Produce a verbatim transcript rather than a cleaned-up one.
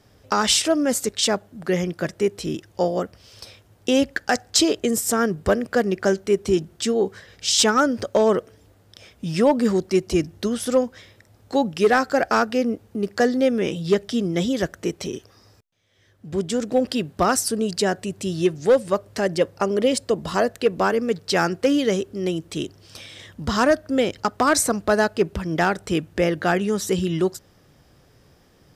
आश्रम में शिक्षा ग्रहण करते थे और एक अच्छे इंसान बनकर निकलते थे जो शांत और योग्य होते थे, दूसरों को गिराकर आगे निकलने में यकीन नहीं रखते थे। बुजुर्गों की बात सुनी जाती थी। ये वो वक्त था जब अंग्रेज तो भारत के बारे में जानते ही रहे नहीं थे। भारत में अपार संपदा के भंडार थे। बैलगाड़ियों से ही लोग